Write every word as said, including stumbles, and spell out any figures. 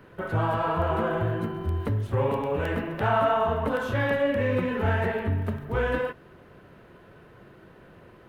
Time, strolling down the shady lane with